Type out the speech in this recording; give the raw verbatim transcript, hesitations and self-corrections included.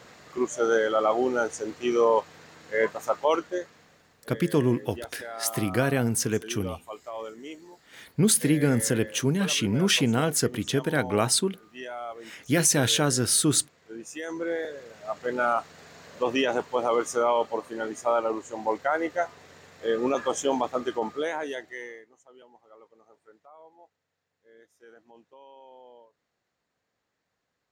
cruce de la laguna en sentido eh, Tazacorte. Capitolul opt. Strigarea înțelepciunii. Nu strigă înțelepciunea și nu-și înalță priceperea glasul? Ea se așează sus. Apenas dos días después de haberse dado por finalizada la erupción volcánica, una actuación bastante compleja, ya que no sabíamos a lo que nos enfrentábamos, se desmontó.